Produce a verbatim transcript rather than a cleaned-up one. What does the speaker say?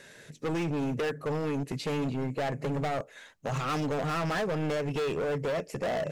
believe me, they're going to change you. You got to think about, well, how I'm going, how am I going to navigate or adapt to that?